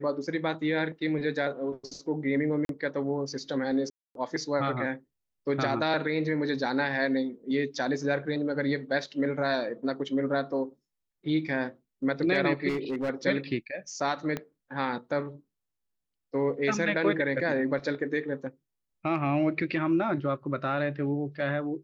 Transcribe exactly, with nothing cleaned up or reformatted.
बात दूसरी बात ये यार कि मुझे जा- उसको गेमिंग वेमिंग का तो वो सिस्टम है नहीं, ऑफिस हाँ वर्क हाँ है। तो हाँ हाँ ज़्यादा रेंज में मुझे जाना है नहीं। ये चालीस हजार की रेंज में अगर ये बेस्ट मिल रहा है, इतना कुछ मिल रहा है तो ठीक है। मैं तो नहीं कह रहा नहीं, हूँ कि फिर एक बार फिर चल ठीक है। साथ में। हाँ तब तो तब एसर नहीं, डन कोई करें दिक्कत क्या, नहीं। एक बार चल के देख लेते हैं। हाँ हाँ, वो क्योंकि हम ना जो आपको बता रहे थे वो क्या है, वो